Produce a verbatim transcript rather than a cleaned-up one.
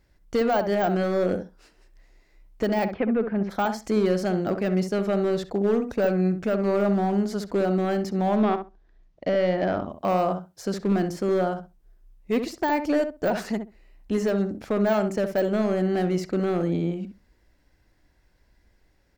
det var det her med den her kæmpe kontrast i, og sådan, okay, men i stedet for at møde skole klokken, klokken otte om morgenen, så skulle jeg møde ind til morgenmad, øh, og så skulle man sidde og hyggesnakke lidt, og ligesom få maden til at falde ned, inden at vi skulle ned i